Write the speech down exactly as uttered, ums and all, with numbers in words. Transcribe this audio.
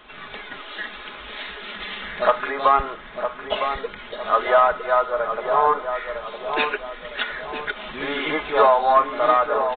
तकरीबन तकरीबन अवियात याद रखियों दी हिट आवाज करा दो।